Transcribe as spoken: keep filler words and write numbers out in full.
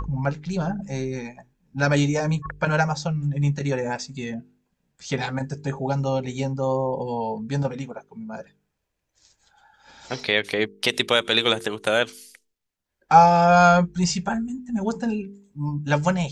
como un mal clima, eh, la mayoría de mis panoramas son en interiores, así que generalmente estoy jugando, leyendo o viendo películas con mi madre. Ok, ok. ¿Qué tipo de películas te gusta ver? Ah, principalmente me gustan el- las buenas